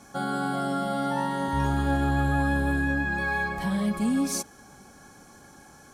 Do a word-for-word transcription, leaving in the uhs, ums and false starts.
他的